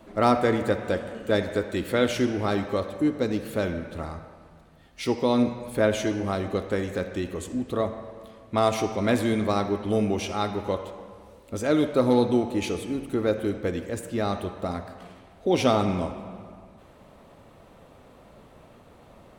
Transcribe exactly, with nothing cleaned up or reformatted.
Ráterítettek, terítették felső ruhájukat, ő pedig felült rá. Sokan felső ruhájukat terítették az útra, mások a mezőn vágott lombos ágakat, az előtte haladók és az őt követők pedig ezt kiáltották: Hozsánna!